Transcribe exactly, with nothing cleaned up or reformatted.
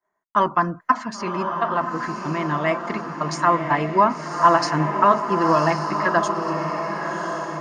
El pantà facilita l'aprofitament elèctric del salt d'aigua a la central hidroelèctrica de Sóller.